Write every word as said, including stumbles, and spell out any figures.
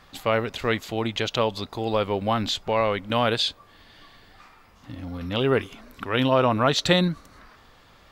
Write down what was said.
Favourite three forty just holds the call over one Spyro Ignitus. And we're nearly ready. Green light on race ten.